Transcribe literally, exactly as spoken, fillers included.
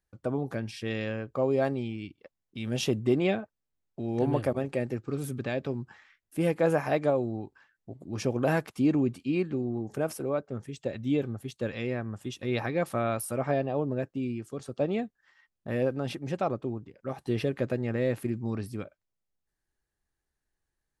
مرتبه ما كانش قوي يعني يمشي الدنيا. وهم تمام. كمان كانت البروسيس بتاعتهم فيها كذا حاجة و... وشغلها كتير وتقيل، وفي نفس الوقت مفيش تقدير، مفيش ترقية، مفيش أي حاجة. فالصراحة يعني أول ما جات لي فرصة تانية، آه، أنا مش- مشيت على طول، رحت شركة تانية اللي هي فيليب موريس دي بقى.